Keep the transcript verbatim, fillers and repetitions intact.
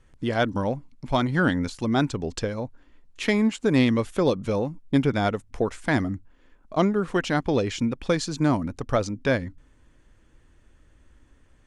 The admiral, upon hearing this lamentable tale, changed the name of Philippeville into that of Port Famine, under which appellation the place is known at the present day.